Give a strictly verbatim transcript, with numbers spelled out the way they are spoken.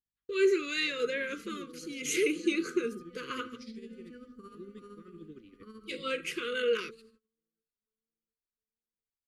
为什么有的人放屁声音很大？给我传了喇叭。